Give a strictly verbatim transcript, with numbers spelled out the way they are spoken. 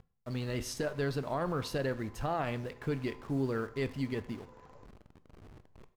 I mean, they set, there's an armor set every time that could get cooler if you get the orb.